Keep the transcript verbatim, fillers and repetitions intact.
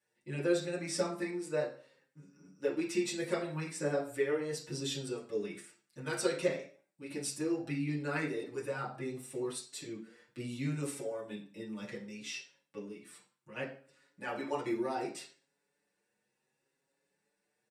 You know, there's going to be some things that that we teach in the coming weeks that have various positions of belief. And that's okay. We can still be united without being forced to be uniform in, in like a niche belief, right? Now, we want to be right.